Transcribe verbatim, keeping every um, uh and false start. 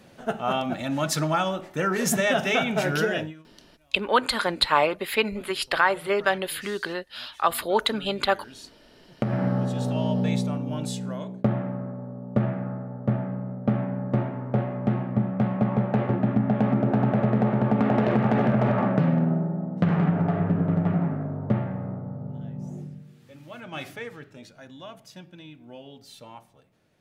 Um, and once in a while, there is that danger. Okay. And you... Im unteren Teil befinden sich drei silberne Flügel auf rotem Hintergrund. It's just all based on one stroke. Nice. And one of my favorite things, I love timpani rolled softly.